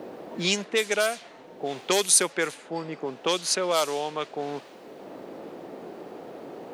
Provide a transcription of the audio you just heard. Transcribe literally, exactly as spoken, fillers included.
íntegra, com todo o seu perfume, com todo o seu aroma, com